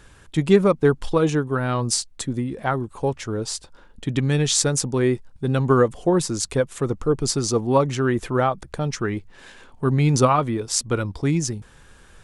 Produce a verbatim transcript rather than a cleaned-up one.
to give up their pleasure grounds to the agriculturist, to diminish sensibly the number of horses kept for the purposes of luxury throughout the country, were means obvious but unpleasing.